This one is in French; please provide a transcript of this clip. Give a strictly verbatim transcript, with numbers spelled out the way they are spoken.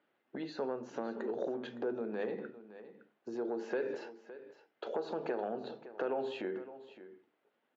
huit cent vingt-cinq route d'Annonay, zéro sept, trois cent quarante Talencieux.